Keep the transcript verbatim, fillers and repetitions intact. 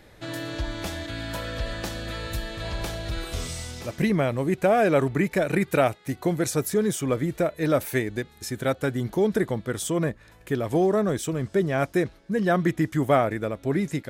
La prima novità è la rubrica Ritratti, conversazioni sulla vita e la fede. Si tratta di incontri con persone che lavorano e sono impegnate negli ambiti più vari, dalla politica